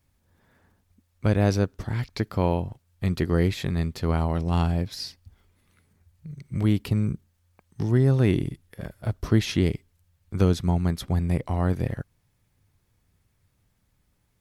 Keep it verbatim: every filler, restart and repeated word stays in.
But as a practical integration into our lives, we can really appreciate those moments when they are there.